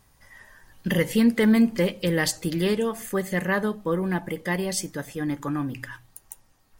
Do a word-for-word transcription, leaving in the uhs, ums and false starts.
Recientemente el astillero fue cerrado por una precaria situación económica.